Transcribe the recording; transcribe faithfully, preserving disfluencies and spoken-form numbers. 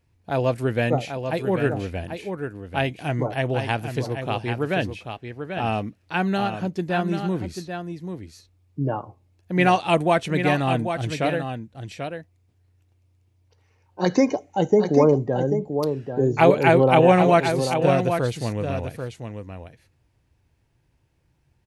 I loved Revenge. Right. I, loved I Revenge. ordered Revenge. I ordered Revenge. I, I'm, right. I will I, have the physical I copy of Revenge. Copy of Revenge. Um, I'm not um, hunting down I'm these not movies. Hunting down these movies. No. I mean, no. I'll, I'd watch them I mean, again I'll, on, watch on, them Shudder. Again on on Shudder. I think I think, I think one and done. I think one and done. Is, I, I, I, I want to watch. I, I want to watch the first one with my wife. The first one with my wife.